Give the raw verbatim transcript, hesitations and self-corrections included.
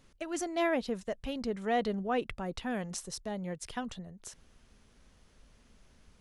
It was a narrative that painted red and white by turns the Spaniard's countenance.